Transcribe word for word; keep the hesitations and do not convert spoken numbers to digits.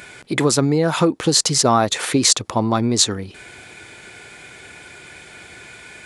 It was a mere hopeless desire to feast upon my misery.